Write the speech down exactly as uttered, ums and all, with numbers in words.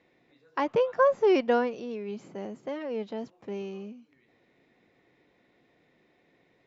I think cause we don't eat recess then we just play